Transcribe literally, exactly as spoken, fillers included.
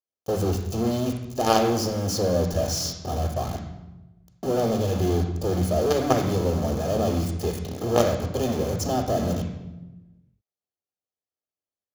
over three thousand soil tests on our farm. We're only going to do thirty-five, or it might be a little more than that, it might be fifty, or whatever, but anyway, it's not that many.